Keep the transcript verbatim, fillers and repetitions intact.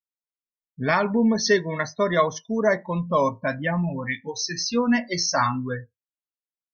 L'album segue una storia oscura e contorta di amore, ossessione e sangue.